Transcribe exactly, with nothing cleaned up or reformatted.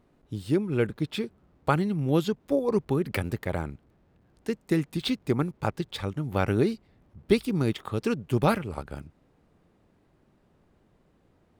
یم لڑکہٕ چھ پنٕنۍ موزٕ پوٗرٕ پٲٹھۍ گندٕ کران تہٕ تیلہِ تہِ چھ تمن پتہٕ چھلنہٕ ورٲے بیٚکہ میچ خٲطرٕ دوبارٕ لاگان۔